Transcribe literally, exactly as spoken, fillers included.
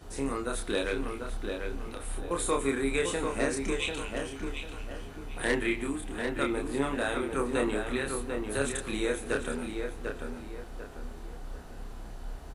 on the scleral, on the scleral, on the force of irrigation has irrigation has and reduced, and the maximum diameter of the nucleus just clears the tunnel.